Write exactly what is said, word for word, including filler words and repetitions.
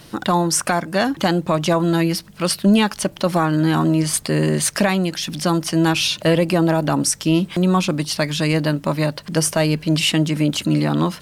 tą skargę. Ten podział no, jest po prostu nieakceptowalny. On jest y, skrajnie krzywdzący nasz region radomski. Nie może być tak, że jeden powiat dostaje pięćdziesiąt dziewięć milionów,